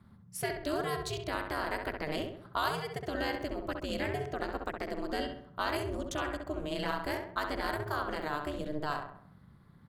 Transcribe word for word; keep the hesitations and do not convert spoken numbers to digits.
Sir Dorabji Tata அறக்கட்டளை ஆயிரத்தி தொள்ளாயிரத்தி முப்பத்தி இரண்டில் தொடங்கப்பட்டது முதல் அரை நூற்றாண்டுக்கும் மேலாக அதன் அறங்காவலராக இருந்தார்.